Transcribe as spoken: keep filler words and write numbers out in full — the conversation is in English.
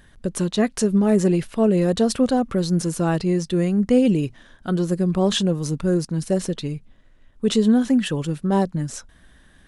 But such acts of miserly folly are just what our present society is doing daily under the compulsion of a supposed necessity, which is nothing short of madness.